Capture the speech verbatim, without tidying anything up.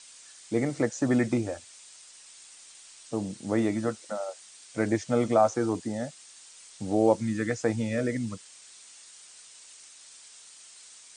लेकिन फ्लेक्सिबिलिटी है। तो वही है कि जो ट्रेडिशनल क्लासेस होती हैं वो अपनी जगह सही है, लेकिन